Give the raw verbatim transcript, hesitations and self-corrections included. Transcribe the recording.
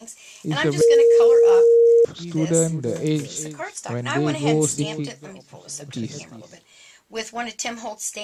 And I'm just going to color up student, this, the age, the cardstock. Now I went ahead and stamped it. Let me pull this up to the camera a little bit. With one of Tim Holtz stamps.